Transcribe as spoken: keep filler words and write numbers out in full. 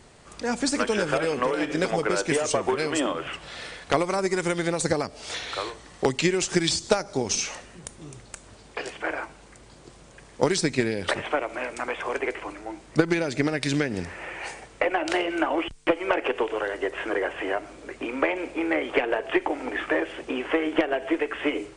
Ε, αφήστε να και τον Εβραίο τώρα, την έχουμε πέσει και στους Εβραίους. Καλό βράδυ κύριε Φρεμίδη, να είστε καλά. Καλό. Ο κύριος Χριστάκος. Καλησπέρα. Ορίστε κύριε. Καλησπέρα, να με συγχωρείτε για τη φωνή μου. Δεν πειράζει, και εμένα κλεισμένη. Ένα ναι, ένα όχι, δεν είναι αρκετό τώρα για τη συνεργασία. Οι μεν είναι γυαλατζοί κομμουνιστές, οι δε γυαλατζοί δεξιοί.